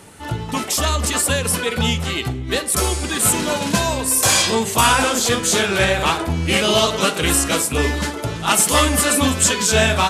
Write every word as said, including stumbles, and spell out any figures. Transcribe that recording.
Tu kształcie ser z pierniki, więc kup, gdy sunął nos. Ufarą się przelewa i loto tryska z nóg, a słońce znów przygrzewa